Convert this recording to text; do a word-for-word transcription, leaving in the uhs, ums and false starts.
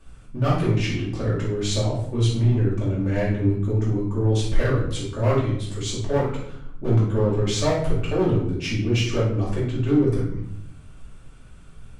Nothing, she declared to herself, was meaner than a man who would go to a girl's parents or guardians for support when the girl herself had told him that she wished to have nothing to do with him.